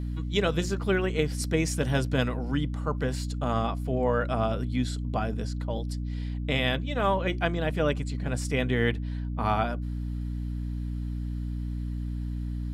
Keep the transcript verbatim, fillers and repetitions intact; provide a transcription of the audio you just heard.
You know, this is clearly a space that has been repurposed uh, for uh, use by this cult. And, you know, I, I mean, I feel like it's your kind of standard uh,